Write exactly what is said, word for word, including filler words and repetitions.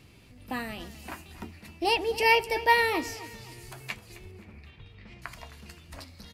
Fine. Let me drive the bus.